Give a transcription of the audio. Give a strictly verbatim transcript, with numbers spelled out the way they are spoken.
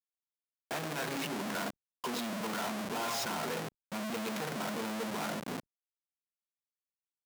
Emma rifiuta, così Bocam va a sale, ma viene fermato dalle guardie.